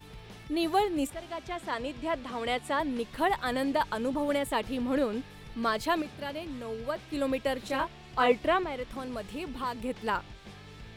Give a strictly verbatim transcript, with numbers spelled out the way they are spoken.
निव्वळ निसर्गाच्या सानिध्यात धावण्याचा निखळ आनंद अनुभवण्यासाठी म्हणून माझ्या मित्राने नव्वद किलोमीटरच्या अल्ट्रा मॅरेथॉनमध्ये भाग घेतला.